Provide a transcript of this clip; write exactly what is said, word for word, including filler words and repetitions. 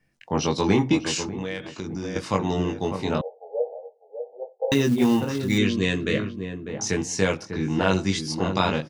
com os Jogos Olímpicos, uma época de Fórmula um com final de um português na N B A, sendo certo que nada disto se compara